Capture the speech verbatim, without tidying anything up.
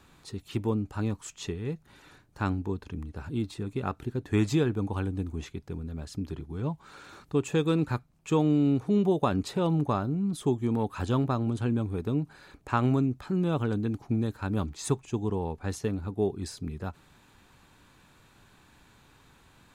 제 기본 방역 수칙 당부드립니다. 이 지역이 아프리카 돼지열병과 관련된 곳이기 때문에 말씀드리고요. 또 최근 각종 홍보관, 체험관, 소규모 가정방문 설명회 등 방문 판매와 관련된 국내 감염 지속적으로 발생하고 있습니다.